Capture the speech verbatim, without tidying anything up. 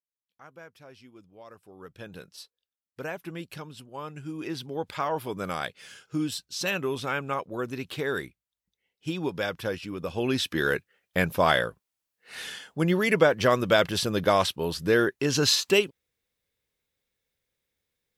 I baptize you with water for repentance. But after me comes one who is more powerful than I, whose sandals I am not worthy to carry. He will baptize you with the Holy Spirit and fire." When you read about John the Baptist in the Gospels, there is a statement